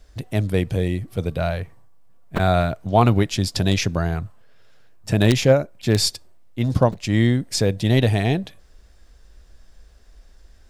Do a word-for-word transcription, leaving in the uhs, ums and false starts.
M V P for the day, uh, one of which is Tanisha Brown. Tanisha just impromptu said, do you need a hand?